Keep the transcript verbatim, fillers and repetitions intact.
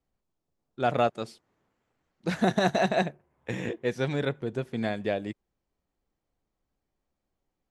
Las ratas. Ese es mi respeto final, ya, listo.